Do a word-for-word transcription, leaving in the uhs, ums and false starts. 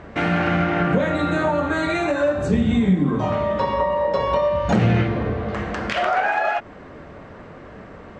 When you know I'm making up to you.